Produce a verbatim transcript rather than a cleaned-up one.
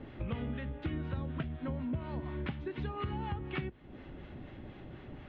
Lonely tears I wet no more since your love came.